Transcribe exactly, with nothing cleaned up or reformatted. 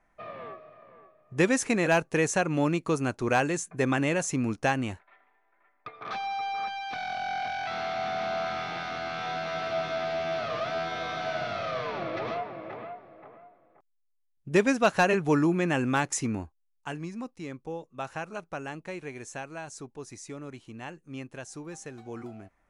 Debes generar tres armónicos naturales de manera simultánea. Debes bajar el volumen al máximo. Al mismo tiempo, bajar la palanca y regresarla a su posición original mientras subes el volumen.